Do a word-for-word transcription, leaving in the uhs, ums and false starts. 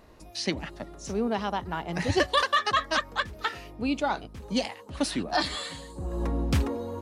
See what happens. So we all know how that night ended. Were you drunk? Yeah, of course we were.